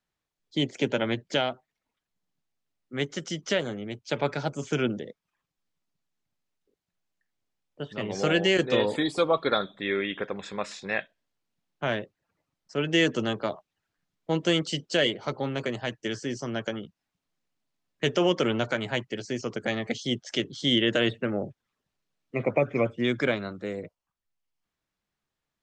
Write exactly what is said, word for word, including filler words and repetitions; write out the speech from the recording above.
火つけたらめっちゃ、めっちゃちっちゃいのにめっちゃ爆発するんで。確かに、なんかそれでもう、ね、言うと、水素爆弾っていう言い方もしますしね。はい。それで言うとなんか、本当にちっちゃい箱の中に入ってる水素の中に、ペットボトルの中に入ってる水素とかになんか火つけ、火入れたりしても、なんかバチバチ言うくらいなんで、